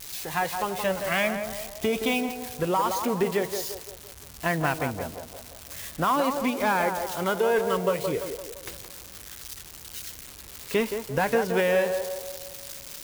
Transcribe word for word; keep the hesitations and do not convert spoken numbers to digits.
hash function and taking the last two digits and mapping them. Now if we add another number here, okay, that is where